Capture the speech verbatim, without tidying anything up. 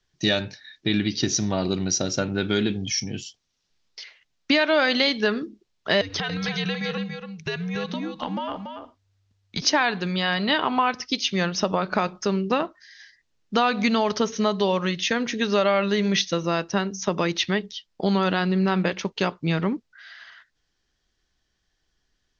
diyen belli bir kesim vardır mesela. Sen de böyle mi düşünüyorsun? Bir ara öyleydim. Ee, kendime gelemiyorum demiyordum ama içerdim yani. Ama artık içmiyorum sabah kalktığımda. Daha gün ortasına doğru içiyorum. Çünkü zararlıymış da zaten sabah içmek. Onu öğrendiğimden beri çok yapmıyorum.